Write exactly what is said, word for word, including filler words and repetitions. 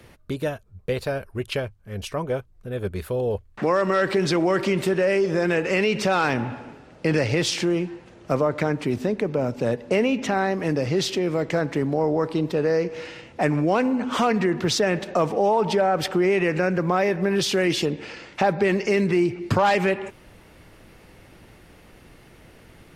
bigger, better, richer and stronger than ever before. More Americans are working today than at any time in the history of our country. Think about that. Any time in the history of our country, more working today. And one hundred percent of all jobs created under my administration have been in the private